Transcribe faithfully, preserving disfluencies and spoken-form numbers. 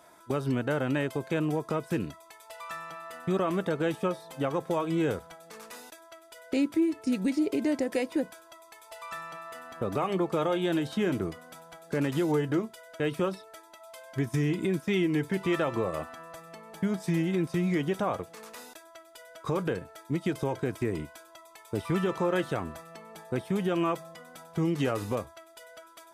was medara ne ko ken wakapsin yura meta ga chos jaga po year epi ti guji ida ta ka chot to gang do karo yene chiendo kana je wedu ka chos bizi insi ni piti dago you see insi ge jitar kode michi soke tei ka shuja kora chang ka shuja ngap tung jazba